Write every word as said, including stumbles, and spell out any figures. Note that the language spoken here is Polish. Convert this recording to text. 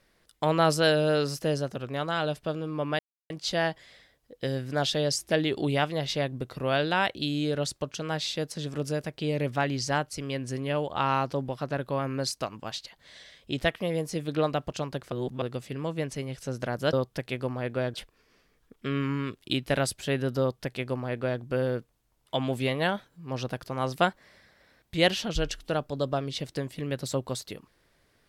Ona z, zostaje zatrudniona, ale w pewnym momencie w naszej Esteli ujawnia się jakby Cruella i rozpoczyna się coś w rodzaju takiej rywalizacji między nią a tą bohaterką Emmy Stone właśnie. I tak mniej więcej wygląda początek tego filmu, więcej nie chcę zdradzać. Do takiego mojego jak... Mm, I teraz przejdę do takiego mojego jakby omówienia, może tak to nazwę. Pierwsza rzecz, która podoba mi się w tym filmie, to są kostiumy.